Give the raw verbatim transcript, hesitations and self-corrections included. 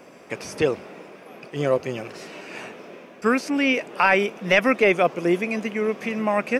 Still, in your opinion? Personally, I never gave up believing in the European market.